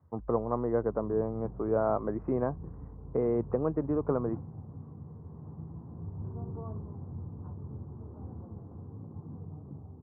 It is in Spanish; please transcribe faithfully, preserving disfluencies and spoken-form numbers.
pero una amiga que también estudia medicina. Eh, tengo entendido que la medicina...